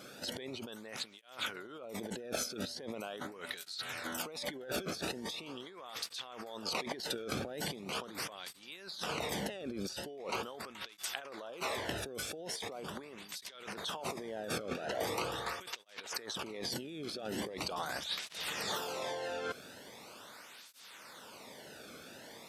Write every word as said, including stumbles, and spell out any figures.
It's Benjamin Netanyahu over the deaths of seven aid workers. Rescue efforts continue after Taiwan's biggest earthquake in twenty-five years. And in sport, Melbourne beat Adelaide for a fourth straight win to go to the top of the A F L ladder. With the latest S B S News, I'm Greg Dyett.